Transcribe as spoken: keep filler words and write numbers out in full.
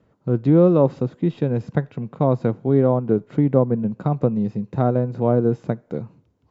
a duel of subscription and spectrum costs have weighed on the three dominant companies in Thailand's wireless sector